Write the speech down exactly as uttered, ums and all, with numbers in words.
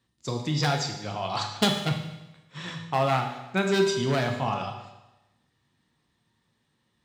走地下情就好了。好啦，那这是题外话啦。